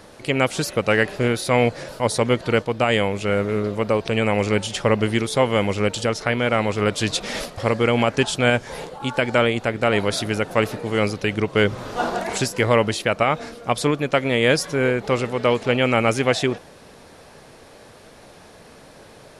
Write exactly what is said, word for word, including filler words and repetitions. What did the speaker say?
Na wszystko, tak jak są osoby, które podają, że woda utleniona może leczyć choroby wirusowe, może leczyć Alzheimera, może leczyć choroby reumatyczne i tak dalej, i tak dalej, właściwie zakwalifikowując do tej grupy wszystkie choroby świata. Absolutnie tak nie jest. To, że woda utleniona nazywa się